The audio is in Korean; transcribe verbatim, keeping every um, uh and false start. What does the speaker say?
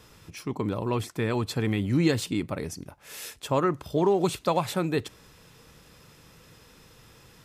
추울 겁니다. 올라오실 때 옷차림에 유의하시기 바라겠습니다. 저를 보러 오고 싶다고 하셨는데